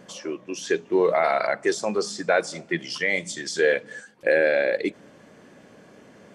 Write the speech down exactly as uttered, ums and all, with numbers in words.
do setor, a questão das cidades inteligentes, é, é,